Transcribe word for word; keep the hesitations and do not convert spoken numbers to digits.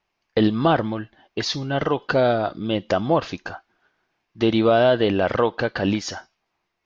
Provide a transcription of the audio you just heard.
El mármol es una roca metamórfica, derivada de la roca caliza.